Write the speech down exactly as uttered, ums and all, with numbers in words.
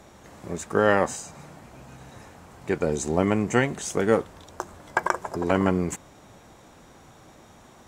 There's grouse. Get those lemon drinks. They got lemon